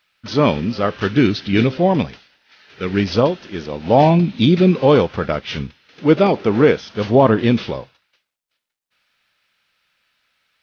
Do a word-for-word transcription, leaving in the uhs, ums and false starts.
Zones are produced uniformly. The result is a long, even oil production without the risk of water inflow.